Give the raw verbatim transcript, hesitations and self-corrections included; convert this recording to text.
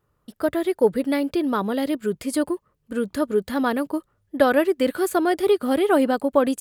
ନିକଟରେ Covid nineteen ମାମଲାରେ ବୃଦ୍ଧି ଯୋଗୁଁ ବୃଦ୍ଧ ବୃଦ୍ଧାମାନଙ୍କୁ ଡରରେ ଦୀର୍ଘ ସମୟ ଧରି ଘରେ ରହିବାକୁ ପଡ଼ିଛି।